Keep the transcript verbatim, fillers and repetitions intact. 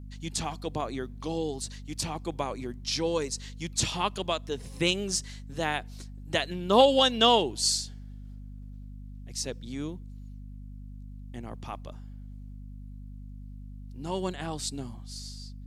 You talk about your goals. You talk about your joys. You talk about the things that, that no one knows except you and our Papa. No one else knows.